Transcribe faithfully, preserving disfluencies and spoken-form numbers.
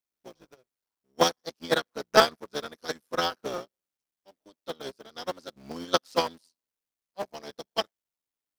voorzitter, wat ik hier heb gedaan, voorzitter. En ik ga u vragen om goed te luisteren. En daarom is het moeilijk soms om vanuit de